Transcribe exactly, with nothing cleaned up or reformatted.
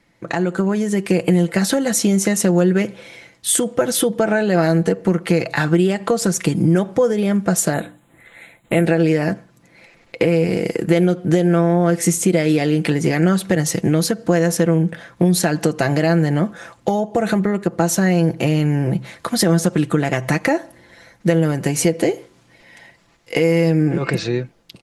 A lo que voy es de que en el caso de la ciencia se vuelve súper, súper relevante porque habría cosas que no podrían pasar en realidad eh, de, no, de no existir ahí alguien que les diga, no, espérense, no se puede hacer un, un salto tan grande, ¿no? O, por ejemplo, lo que pasa en, en ¿cómo se llama esta película? Gattaca, del noventa y siete. Eh, Creo que sí.